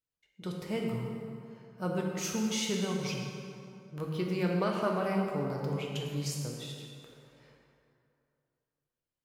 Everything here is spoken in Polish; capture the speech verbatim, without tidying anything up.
Do tego, aby czuć się dobrze, bo kiedy ja macham ręką na tą rzeczywistość,